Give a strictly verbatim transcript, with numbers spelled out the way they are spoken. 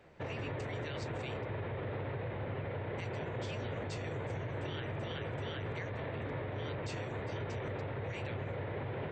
leaving three thousand feet. Echo Kilo two four five five five, air Boeing one two, contact radar.